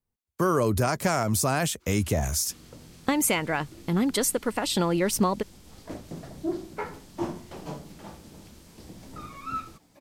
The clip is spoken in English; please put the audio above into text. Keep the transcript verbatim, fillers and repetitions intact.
burrow.com slash ACAST. I'm Sandra, and I'm just the professional your small business...